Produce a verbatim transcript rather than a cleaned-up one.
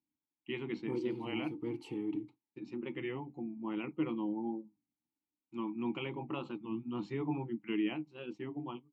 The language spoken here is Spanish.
Y eso que sé, sé Oye, eso suena modelar. súper chévere. Siempre he querido como modelar, pero no, no, nunca le he comprado. O sea, no, no ha sido como mi prioridad. O sea, ha sido como algo